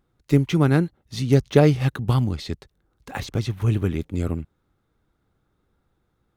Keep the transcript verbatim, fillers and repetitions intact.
تِم چھِ ونان زِ یتھ جایہِ ہیٚکہ بم ٲسِتھ تہٕ اسہِ پزِ ؤلۍ ؤلۍ ییتہِ نیرُن۔